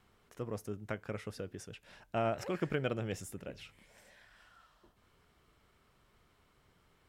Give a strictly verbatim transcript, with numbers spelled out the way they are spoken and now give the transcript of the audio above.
Ты просто так хорошо все описываешь. А сколько примерно в месяц ты тратишь?